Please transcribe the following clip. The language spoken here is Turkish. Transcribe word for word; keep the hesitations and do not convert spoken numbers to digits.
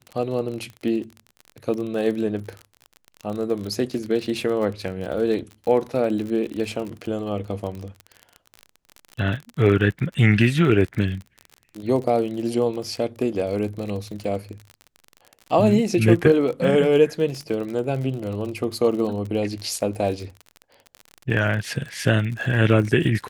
hanım hanımcık bir kadınla evlenip, anladın mı? sekiz beş işime bakacağım ya. Öyle orta halli bir yaşam planı var kafamda. Yani öğretmen, İngilizce öğretmenim. Yok abi, İngilizce olması şart değil ya. Öğretmen olsun kafi. Ama N- niyeyse çok Neden? böyle bir öğ- öğretmen istiyorum. Neden bilmiyorum. Onu çok sorgulama. Birazcık kişisel tercih. Yani sen, sen herhalde ilk